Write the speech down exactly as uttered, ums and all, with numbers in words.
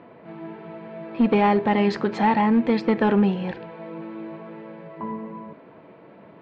Ideal para escuchar antes de dormir.